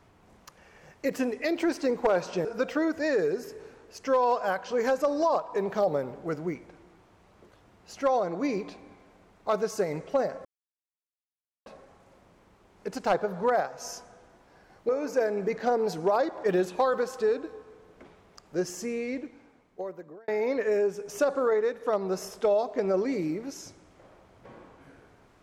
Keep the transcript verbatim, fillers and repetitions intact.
It's an interesting question. The truth is, straw actually has a lot in common with wheat. Straw and wheat are the same plant. It's a type of grass. Grows and becomes ripe, it is harvested. The seed or the grain is separated from the stalk and the leaves.